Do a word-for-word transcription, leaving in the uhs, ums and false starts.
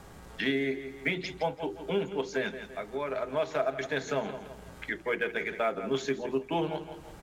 de vinte vírgula um por cento. Agora, a nossa abstenção, que foi detectada no segundo turno,